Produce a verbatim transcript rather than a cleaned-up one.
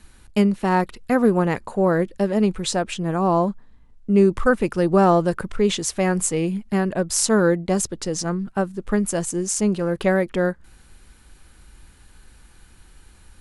In fact, everyone at court, of any perception at all, knew perfectly well the capricious fancy and absurd despotism of the princess's singular character.